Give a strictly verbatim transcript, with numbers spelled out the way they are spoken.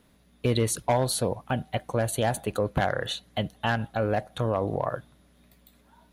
It is also an ecclesiastical parish and an electoral ward.